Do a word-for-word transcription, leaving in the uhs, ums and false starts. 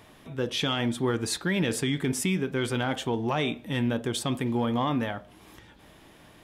that shines where the screen is, so you can see that there's an actual light and that there's something going on there.